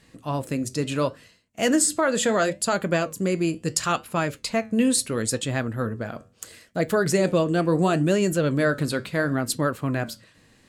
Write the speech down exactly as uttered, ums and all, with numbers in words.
all things digital. And this is part of the show where I talk about maybe the top five tech news stories that you haven't heard about. Like, for example, number one, millions of Americans are carrying around smartphone apps